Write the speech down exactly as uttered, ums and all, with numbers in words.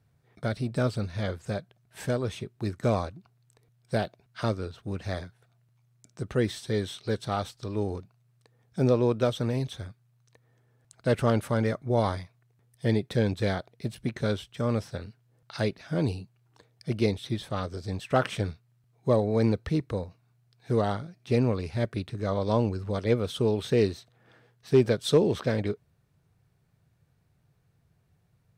but he doesn't have that fellowship with God that others would have. The priest says, let's ask the Lord, and the Lord doesn't answer. They try and find out why, and it turns out it's because Jonathan ate honey against his father's instruction. Well, when the people, who are generally happy to go along with whatever Saul says, see that Saul's going to